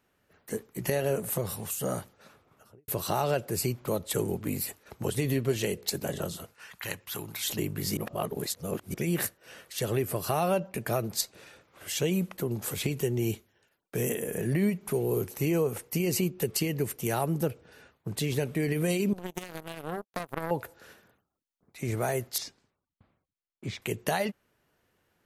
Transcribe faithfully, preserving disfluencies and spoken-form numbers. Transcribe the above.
In dieser ver, verkarrten Situation, wobei man es nicht überschätzen, das ist also keine besonders schlimme Situation, ist noch nicht gleich. Es ist ein bisschen verkarrt, der ganz schreibt und verschiedene Leute, die, die auf diese Seite ziehen, auf die andere. Und es ist natürlich wie immer in dieser Europafrage, die Schweiz ist geteilt.